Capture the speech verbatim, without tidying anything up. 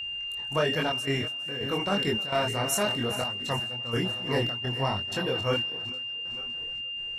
Vậy cần làm gì để công tác kiểm tra, giám sát kỷ luật đảng trong thời gian tới ngày càng hiệu quả, chất lượng hơn?